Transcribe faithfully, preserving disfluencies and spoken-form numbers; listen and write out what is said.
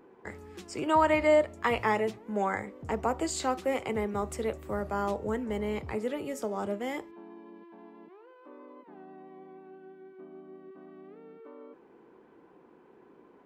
So you know what I did? I added more. I bought this chocolate and I melted it for about one minute. I didn't use a lot of it.